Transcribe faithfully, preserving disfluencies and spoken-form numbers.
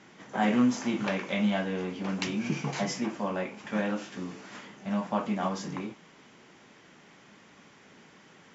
I don't sleep like any other human being. I sleep for like twelve to you know fourteen hours a day.